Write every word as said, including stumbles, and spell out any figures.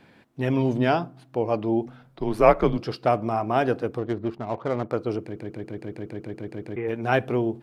Nemluvňa z pohľadu toho základu, čo štát má mať, a to je protizdušná ochrana, pretože pri, pri, pri, pri, pri, pri, pri, pri, pri, pri, pri, je najprv